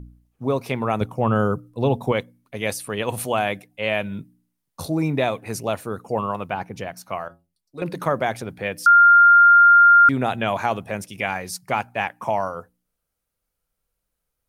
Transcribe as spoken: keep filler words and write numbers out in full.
Will came around the corner a little quick, I guess, for a yellow flag, and cleaned out his left rear corner on the back of Jack's car. Limped the car back to the pits. Do not know how the Penske guys got that car